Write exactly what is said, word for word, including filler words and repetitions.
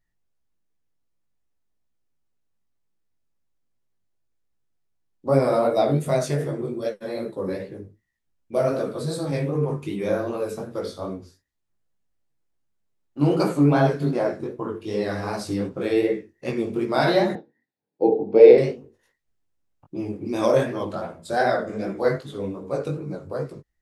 Bueno, la verdad, mi infancia fue muy buena en el colegio. Bueno, te puse esos ejemplos porque yo era una de esas personas. Nunca fui mal estudiante porque, ajá, siempre en mi primaria ocupé mm, mejores notas. O sea, primer puesto, segundo puesto, primer puesto.